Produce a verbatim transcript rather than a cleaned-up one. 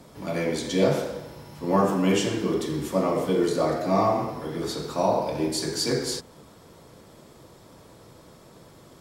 My name is Jeff. For more information, go to fun outfitters dot com or give us a call at eight six six,